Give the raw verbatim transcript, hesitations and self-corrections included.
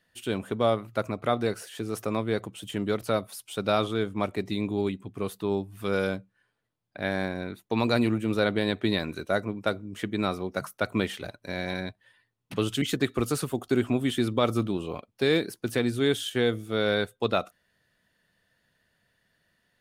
czym. Chyba tak naprawdę jak się zastanowię jako przedsiębiorca w sprzedaży, w marketingu i po prostu w, w pomaganiu ludziom zarabiania pieniędzy, tak? No, tak bym siebie nazwał, tak, tak myślę. Bo rzeczywiście tych procesów, o których mówisz, jest bardzo dużo. Ty specjalizujesz się w, w podatkach.